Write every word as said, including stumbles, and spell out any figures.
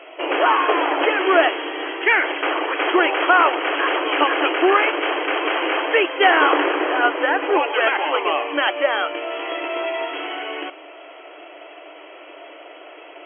Get ready! With great power comes a great beat down! How's that for wrestling and smackdown?